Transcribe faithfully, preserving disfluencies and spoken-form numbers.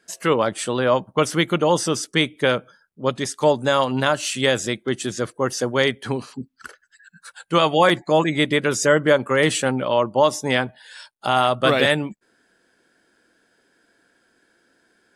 It's true, actually. Of course, we could also speak uh, what is called now naš jezik, which is, of course, a way to to avoid calling it either Serbian, Croatian, or Bosnian. Uh, but right. then